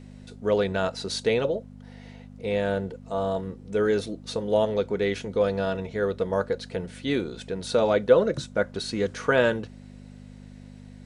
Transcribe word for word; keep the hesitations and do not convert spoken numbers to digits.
really not sustainable. And um, there is some long liquidation going on in here with the markets confused. And so I don't expect to see a trend